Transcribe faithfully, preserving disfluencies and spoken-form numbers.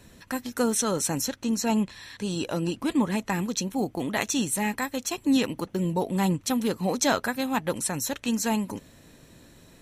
Các cái cơ sở sản xuất kinh doanh thì ở nghị quyết một hai tám của chính phủ cũng đã chỉ ra các cái trách nhiệm của từng bộ ngành trong việc hỗ trợ các cái hoạt động sản xuất kinh doanh.